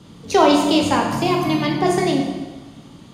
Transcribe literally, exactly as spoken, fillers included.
choice के हिसाब से अपने मनपसंद